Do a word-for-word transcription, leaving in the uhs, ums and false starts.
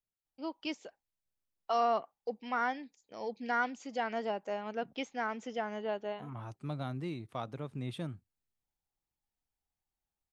देखो किस अ, उपमान उपनाम से जाना जाता है, मतलब किस नाम से जाना जाता है? Mahatma Gandhi, father of nation.